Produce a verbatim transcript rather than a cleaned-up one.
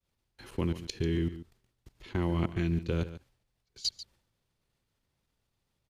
F one, F two, power, and uh,